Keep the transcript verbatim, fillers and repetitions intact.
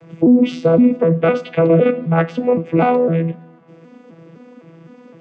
seven for best color, maximum flowering.